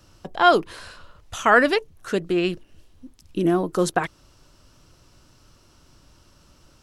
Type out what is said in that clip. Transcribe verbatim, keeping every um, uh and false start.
about. Part of it could be, you know, it goes back